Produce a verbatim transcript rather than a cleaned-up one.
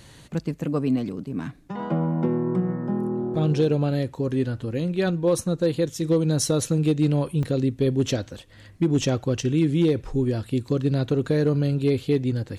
protiv trgovine ljudima. Panđe Romane koordinator Engjan, Bosnata i Hercegovina saslengedino inkalipe bučatar. Bi bučako ačili vije puvjak i koordinator Kajro Menge hedinata